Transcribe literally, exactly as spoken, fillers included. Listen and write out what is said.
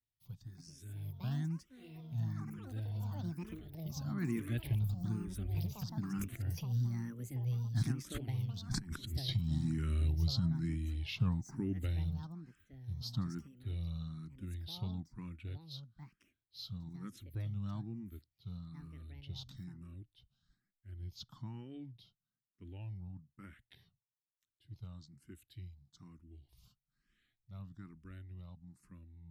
with his uh, band, and uh, he's already a veteran of the blues. I mean, he's been around for he uh, was in the Sheryl Crow band. I think since he uh, was in the Sheryl Crow band and started uh, doing solo projects. So that's a brand new album that uh, just came out, and it's called The Long Road Back, twenty fifteen, Todd Wolfe. Now we've got a brand new album from